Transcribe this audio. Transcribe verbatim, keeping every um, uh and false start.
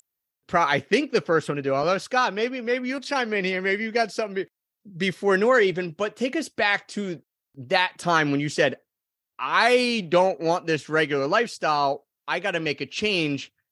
pro- I think the first one to do, although Scott, maybe, maybe you'll chime in here. Maybe you got something be- before Nora even, but take us back to that time when you said, I don't want this regular lifestyle. I got to make a change.